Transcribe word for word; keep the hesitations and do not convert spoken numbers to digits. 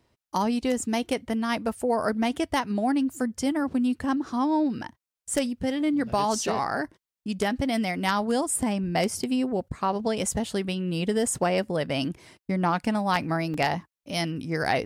All you do is make it the night before or make it that morning for dinner when you come home. So you put it in your Let ball jar. You dump it in there. Now, I will say most of you will probably, especially being new to this way of living, you're not going to like moringa in your oats.